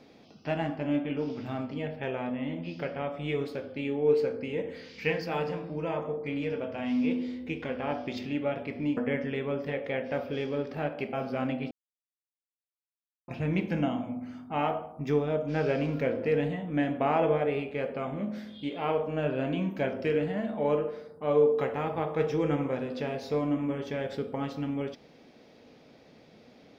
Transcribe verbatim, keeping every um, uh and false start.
तरह तरह के लोग भ्रांतियाँ फैला रहे हैं कि कट ऑफ ये हो सकती है वो हो सकती है। फ्रेंड्स आज हम पूरा आपको क्लियर बताएंगे कि कट ऑफ पिछली बार कितनी डेट लेवल था, क्या टफ लेवल था, किताब जाने की भ्रमित ना हो। आप जो है अपना रनिंग करते रहें। मैं बार बार यही कहता हूँ कि आप अपना रनिंग करते रहें और, और कट ऑफ आपका जो नंबर है, चाहे सौ नंबर, चाहे एक सौ पाँच नंबर,